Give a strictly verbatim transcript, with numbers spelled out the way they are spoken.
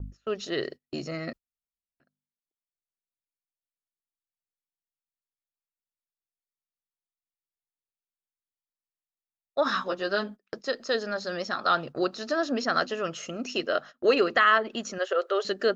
素质已经哇，我觉得这这真的是没想到你我就真的是没想到这种群体的，我以为大家疫情的时候都是各